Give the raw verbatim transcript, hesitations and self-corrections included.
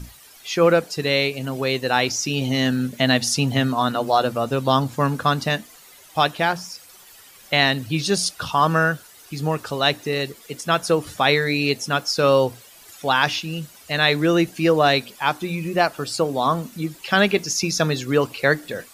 showed up today in a way that I see him, and I've seen him on a lot of other long form content podcasts. And he's just calmer. He's more collected. It's not so fiery. It's not so flashy. And I really feel like after you do that for so long, you kind of get to see some of his real character.